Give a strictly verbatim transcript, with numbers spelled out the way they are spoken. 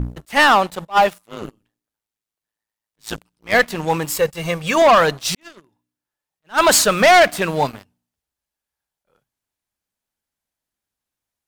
the town to buy food. The Samaritan woman said to him, "You are a Jew, and I'm a Samaritan woman.